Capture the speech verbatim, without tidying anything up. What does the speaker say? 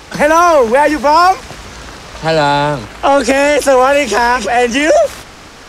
Hello, where are you from? Thailand. Okay, Sawadee krap. And you?